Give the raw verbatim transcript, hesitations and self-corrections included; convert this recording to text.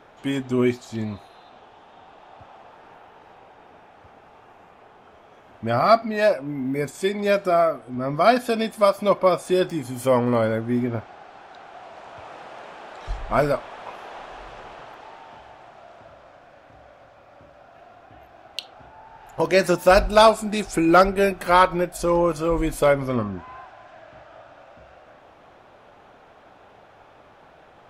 B durchziehen. Wir haben ja, wir sind ja da, man weiß ja nicht, was noch passiert die Saison, Leute, wie gesagt. Also. Okay, zurzeit laufen die Flanken gerade nicht so, so wie es sein soll.